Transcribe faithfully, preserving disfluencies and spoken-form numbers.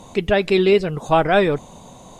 gyda'i gilydd yn chwarae o